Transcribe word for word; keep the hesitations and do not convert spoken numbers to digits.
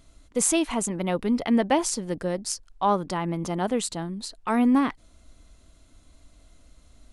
The safe hasn't been opened, and the best of the goods, all the diamonds and other stones, are in that.